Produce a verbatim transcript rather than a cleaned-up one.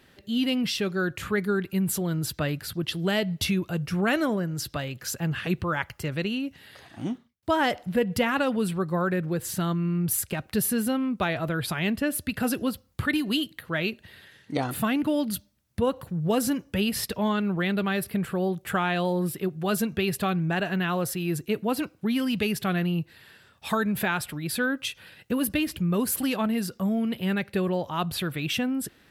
Eating sugar triggered insulin spikes, which led to adrenaline spikes and hyperactivity. Okay. But the data was regarded with some skepticism by other scientists because it was pretty weak, right? Yeah. Feingold's book wasn't based on randomized controlled trials. It wasn't based on meta-analyses. It wasn't really based on any hard and fast research. It was based mostly on his own anecdotal observations.